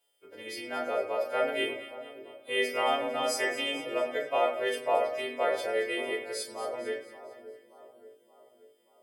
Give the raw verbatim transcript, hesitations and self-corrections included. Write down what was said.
ਤੁਸੀਂ ਕਿਸੇ ਨਾਲ ਗੱਲਬਾਤ ਕਰਨਗੇ। ਇਸ ਦੌਰਾਨ ਉਹਨਾਂ ਸਿਡਨੀ ਓਲੰਪਿਕ ਪਾਰਕ ਵਿੱਚ ਭਾਰਤੀ ਭਾਈਚਾਰੇ ਦੇ ਇੱਕ ਸਮਾਗਮ ਵਿੱਚ